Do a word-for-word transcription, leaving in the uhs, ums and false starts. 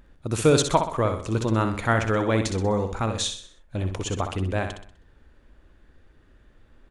At the first cockcrow, the little man carried her away to the royal palace and then put her back in bed.